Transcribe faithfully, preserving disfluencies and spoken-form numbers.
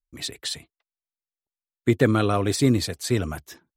ihmisiksi. Pitemmällä oli siniset silmät